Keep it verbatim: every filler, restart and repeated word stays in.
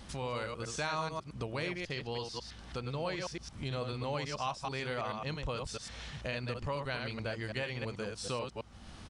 for the sound, the wave tables, the noise, you know, the noise oscillator on inputs, and the programming that you're getting with it. So